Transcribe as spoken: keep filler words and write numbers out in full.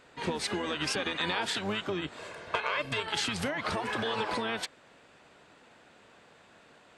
Close score, like you said, and, and Ashley Weekly, I think she's very comfortable in the clinch.